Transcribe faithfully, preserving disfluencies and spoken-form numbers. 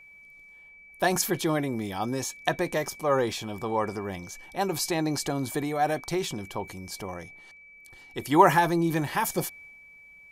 Thanks for joining me on this epic exploration of The Lord of the Rings, and of Standing Stone's video adaptation of Tolkien's story. If you are having even half the